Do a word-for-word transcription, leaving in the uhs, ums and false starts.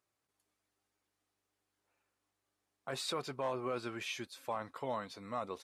I thought about whether we should find coins and medals.